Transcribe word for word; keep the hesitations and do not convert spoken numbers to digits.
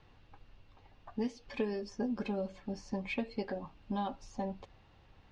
This proves that growth was centrifugal, not centripetal.